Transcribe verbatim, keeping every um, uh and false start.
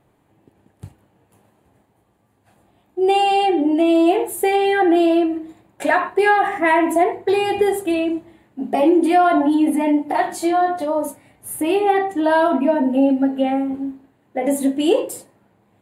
Name, name, say your name. Clap your hands and play this game. Bend your knees and touch your toes. Say out loud your name again. Let us repeat.